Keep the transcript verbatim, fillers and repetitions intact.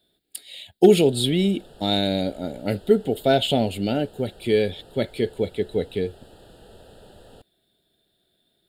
Aujourd'hui, heu, un un peu pour faire changement, quoique quoique quoique quoique